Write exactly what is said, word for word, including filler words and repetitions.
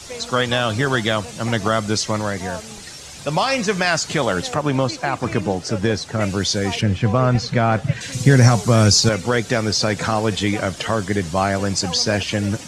right now. Here we go. I'm going to grab this one right here. The Minds of Mass Killer. It's probably most applicable to this conversation. Siobhan Scott here to help us uh, break down the psychology of targeted violence, obsession,